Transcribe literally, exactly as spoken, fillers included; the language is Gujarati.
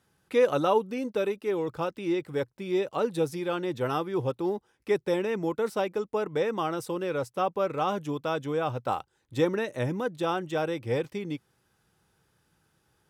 કે અલાઉદ્દીન તરીકે ઓળખાતી એક વ્યક્તિએ અલ જઝીરાને જણાવ્યું હતું કે તેણે મોટરસાયકલ પર બે માણસોને રસ્તા પર રાહ જોતા જોયા હતા જેમણે અહમદ જાન જ્યારે ઘેરથી નીક